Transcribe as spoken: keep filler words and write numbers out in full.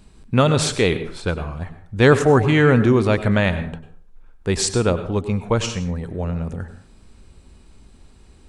None escape, said I. Therefore hear and do as I command. They stood up, looking questioningly at one another.